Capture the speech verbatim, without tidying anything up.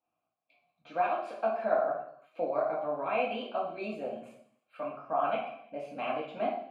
Droughts occur for a variety of reasons, from chronic mismanagement